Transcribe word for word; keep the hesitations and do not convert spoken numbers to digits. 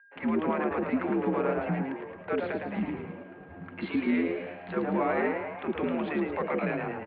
कि वो तुम्हारे पति को दोबारा जीवित कर सकती है, इसीलिए जब वो आए तो तुम उसे पकड़ लेना।